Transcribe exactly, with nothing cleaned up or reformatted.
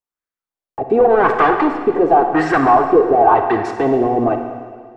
I feel we're focused because I, this is a market that I've been spending all my